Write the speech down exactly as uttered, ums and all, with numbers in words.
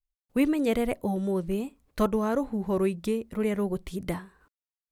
Wĩmenyerere ũmũthĩ tondũ wa rũhuho rũingĩ rũrĩa rũgũtinda.